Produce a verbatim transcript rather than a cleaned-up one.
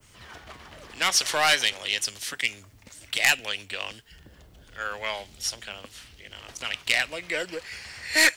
Not surprisingly, it's a freaking Gatling gun. Or, well, some kind of, you know, it's not a Gatling gun, but